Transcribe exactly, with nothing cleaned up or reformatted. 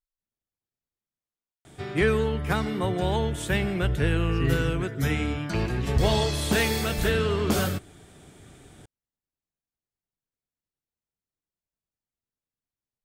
You'll come a waltzing Matilda with me, waltzing Matilda.